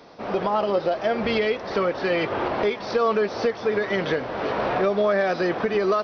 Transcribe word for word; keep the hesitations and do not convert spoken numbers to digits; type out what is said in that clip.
The model is a M V eight, so it's a eight-cylinder, six-liter engine. Ilmor has a pretty illustrious